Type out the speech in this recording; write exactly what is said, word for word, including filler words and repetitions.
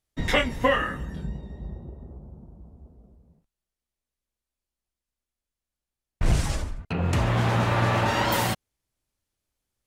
Confirmed!